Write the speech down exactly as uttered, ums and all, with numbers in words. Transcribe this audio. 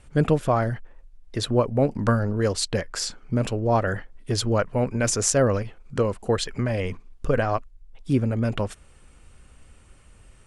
Mental fire is what won't burn real sticks. Mental water is what won't necessarily, though of course it may, put out even a mental